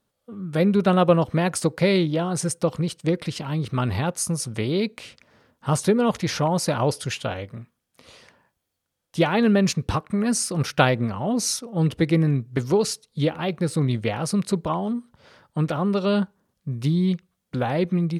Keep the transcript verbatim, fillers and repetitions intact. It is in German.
Wenn du dann aber noch merkst, okay, ja, es ist doch nicht wirklich eigentlich mein Herzensweg, hast du immer noch die Chance auszusteigen. Die einen Menschen packen es und steigen aus und beginnen bewusst ihr eigenes Universum zu bauen und andere, die bleiben in